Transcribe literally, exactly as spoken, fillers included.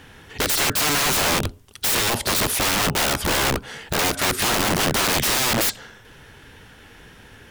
It's thirteen years old, soft as a flower bathrobe, and after a few hundred dirty jobs,